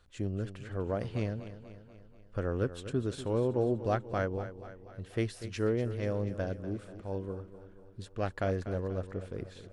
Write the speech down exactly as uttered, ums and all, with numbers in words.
June lifted her right hand, put her lips to the soiled old black Bible, and faced the jury inhaling bad roof pulver whose black eyes never left her face.